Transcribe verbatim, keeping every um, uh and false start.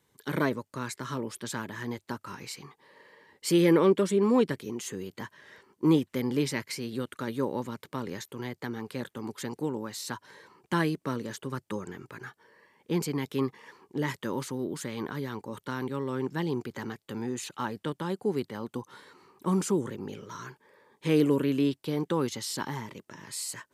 raivokkaasta halusta saada hänet takaisin. Siihen on tosin muitakin syitä, niiden lisäksi, jotka jo ovat paljastuneet tämän kertomuksen kuluessa tai paljastuvat tuonnempana. Ensinnäkin lähtö osuu usein ajankohtaan, jolloin välinpitämättömyys, aito tai kuviteltu, on suurimmillaan, heiluriliikkeen toisessa ääripäässä.